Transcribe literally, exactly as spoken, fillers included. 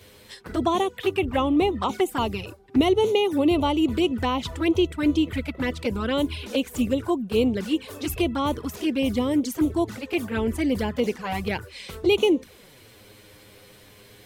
दोबारा cricket ground में वापस आ गए। मेलबर्न में होने वाली big bash twenty twenty cricket match के दौरान एक सीगल को गेंद लगी, जिसके बाद उसके बेजान जिस्म को क्रिकेट ग्राउंड से ले जाते दिखाया गया। लेकिन